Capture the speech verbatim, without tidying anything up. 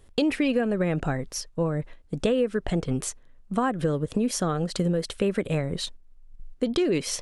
Intrigue on the Ramparts, or The Day of Repentance, vaudeville with new songs to the most favorite airs. The Deuce,